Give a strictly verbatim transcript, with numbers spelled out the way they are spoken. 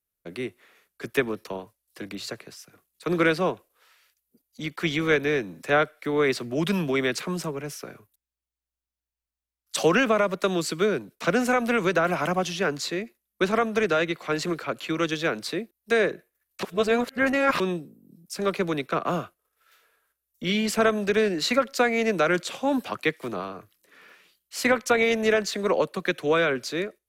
생각이 그때부터 들기 시작했어요. 저는 그래서 이, 그 이후에는 대학교에서 모든 모임에 참석을 했어요. 저를 바라봤던 모습은 다른 사람들을 왜 나를 알아봐주지 않지? 왜 사람들이 나에게 관심을 가, 기울여주지 않지? 근데 생각해보니까 아, 이 사람들은 시각장애인인 나를 처음 봤겠구나. 시각장애인이란 친구를 어떻게 도와야 할지,